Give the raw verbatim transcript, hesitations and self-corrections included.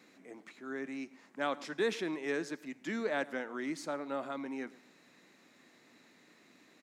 and purity. Now, tradition is, if you do Advent wreaths, I don't know how many of